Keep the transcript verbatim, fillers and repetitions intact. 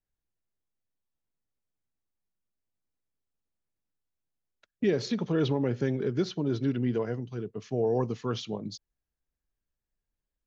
Yeah, single player is more my thing. This one is new to me though. I haven't played it before or the first ones.